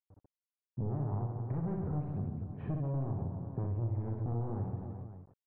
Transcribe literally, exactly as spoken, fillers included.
Now, every person should know that he has the right